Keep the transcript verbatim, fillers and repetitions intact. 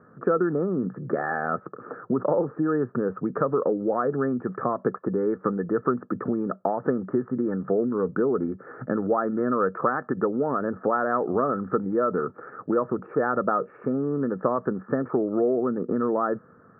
each other names. Gasp. With all seriousness, we cover a wide range of topics today, from the difference between authenticity and vulnerability and why men are attracted to one and flat out run from the other. We also chat about shame and its often central role in the inner lives